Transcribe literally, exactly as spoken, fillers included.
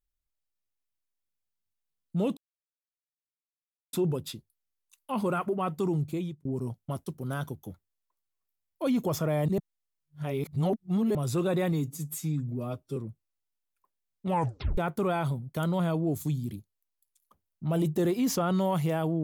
Ma otu ụbọchị ọ hụrụ akpụkpọ atụrụ nke e yipụrụ ma tụpụ n'akụkụ. O yikwasara ya n'ebe ha n'ụlọ ma zọgharịa n'etiti igwe atụrụ. Nwa atụrụ ahụ nke anụ ọhịa wolf yiri malitere iso anụ ọhịa wolf